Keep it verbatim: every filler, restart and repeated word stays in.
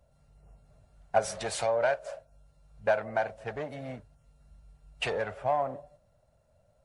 از جسارت در مرتبه‌ای که عرفان